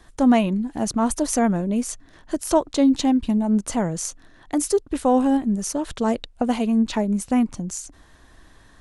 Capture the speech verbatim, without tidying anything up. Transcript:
Domain, as master of ceremonies, had stalked Jane Champion on the terrace, and stood before her in the soft light of the hanging Chinese lanterns.